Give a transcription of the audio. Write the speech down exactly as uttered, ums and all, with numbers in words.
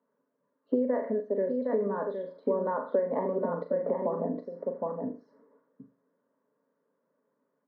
He that considers he that too much too will not bring anything to performance. performance.